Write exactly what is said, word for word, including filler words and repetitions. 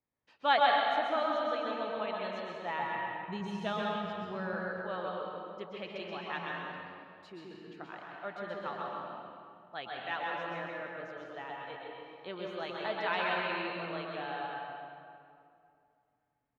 But supposedly the whole point of this is that these stones were, quote, depicting what happened to the tribe, or to the colony. Like, that was their purpose, was that it, it was like a diary, or like a,